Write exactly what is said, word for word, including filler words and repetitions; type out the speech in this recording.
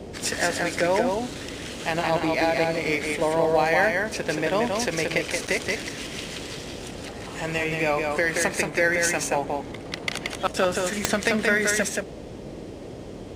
as we go, and I'll be adding a floral wire to the middle to make it stick. And there you go, very, something very simple. So something very simple.